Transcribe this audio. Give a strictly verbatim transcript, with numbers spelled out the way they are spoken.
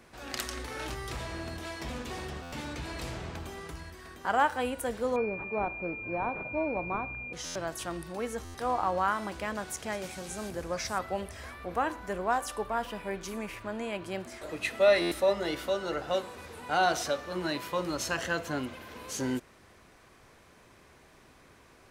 Араҟа иҵагылоу иазгәаҭоит, иаадхо уамак ишрацәам, уи зыхҟьо ауаа макьана цқьа иахьырзымдыруа шакәым. Убарҭ дыруаӡәкуп ашәаҳәаҩ Џьими Шәманиагьы. Хәыҷқәа аифон, аифон рҳәоит, аа, саҟын аифон асахьаҭан.